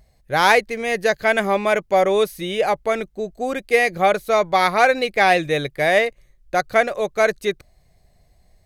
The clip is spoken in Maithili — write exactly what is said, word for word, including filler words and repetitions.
रातिमे जखन हमर पड़ोसी अपन कुकुरकेँ घरसँ बाहर निकालि देलकै तखन ओकर चित्कार